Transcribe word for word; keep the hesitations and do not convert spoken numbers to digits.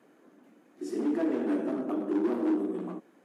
Di sini kan yang datang enam puluh dua ribu memang